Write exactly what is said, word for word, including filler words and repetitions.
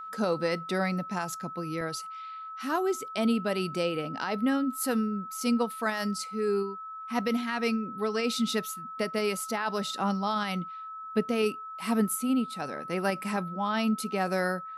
COVID during the past couple of years. How is anybody dating? I've known some single friends who have been having relationships that they established online, but they haven't seen each other. They like have wine together